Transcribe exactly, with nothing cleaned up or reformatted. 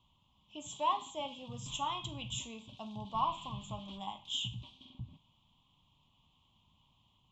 His friend said he was trying to retrieve a mobile phone from the ledge.